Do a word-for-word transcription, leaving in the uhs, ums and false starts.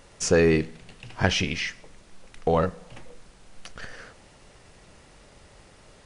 say hashish or